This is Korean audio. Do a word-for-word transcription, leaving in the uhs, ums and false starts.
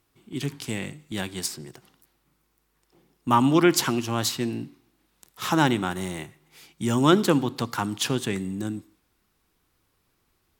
이렇게 이야기했습니다. 만물을 창조하신 하나님 안에 영원전부터 감춰져 있는